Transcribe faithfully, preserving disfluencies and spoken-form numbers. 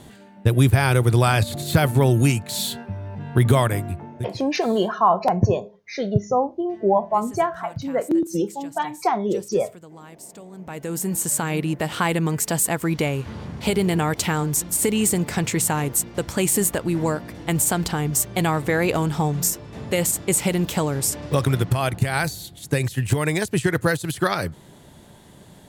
that we've had over the last several weeks regarding 海军胜利号战舰是一艘英国皇家海军的一级风帆战列舰。For the lives stolen by those in society that hide amongst us every day, hidden in our towns, cities, and countrysides, the places that we work, and sometimes in our very own homes. This is Hidden Killers. Welcome to the podcast. Thanks for joining us. Be sure to press subscribe.